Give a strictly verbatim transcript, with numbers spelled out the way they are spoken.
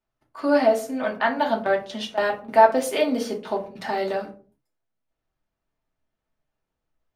Kurhessen und anderen deutschen Staaten gab es ähnliche Truppenteile.